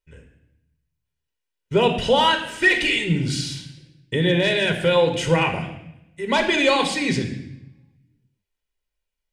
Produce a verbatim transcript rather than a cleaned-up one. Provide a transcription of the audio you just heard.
The plot thickens in an N F L drama. It might be the offseason.